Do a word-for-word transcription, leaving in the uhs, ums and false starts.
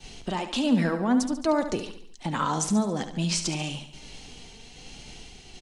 But I came here once with Dorothy, and Ozma let me stay.